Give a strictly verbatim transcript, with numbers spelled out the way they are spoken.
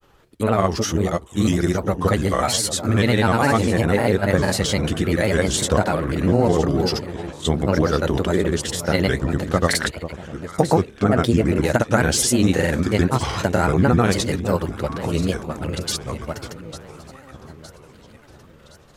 Lausui ja liirokkajas, menee aiemmin päiväisen kirjeen statalmin nuoruus, on vuodelta tuhatyhdeksänsataaneljäkymmentäkaksi. Okottoman kirjoja taras siitä, miten ahtaa naiset joutuvat kuin mietvalmistevat.